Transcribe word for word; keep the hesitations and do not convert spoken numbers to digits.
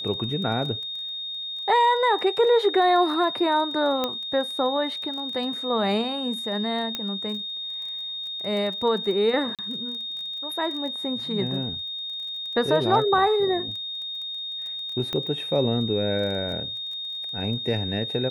troco de nada. Né, o que que eles ganham hackeando pessoas que não têm influência, né? Que não têm é, poder? Não não faz muito sentido. É, sei Pessoas lá, cara. normais, né? É. Por isso que eu tô te falando, é... a internet ela é